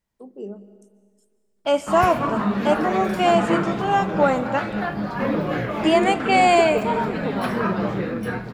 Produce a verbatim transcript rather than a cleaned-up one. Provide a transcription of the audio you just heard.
Estúpido. Exacto. Es como que si tú te das cuenta, tiene que